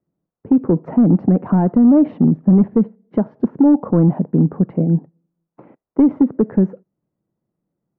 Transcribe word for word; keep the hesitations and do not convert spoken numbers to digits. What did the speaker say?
People tend to make higher donations than if just a small coin had been put in. This is because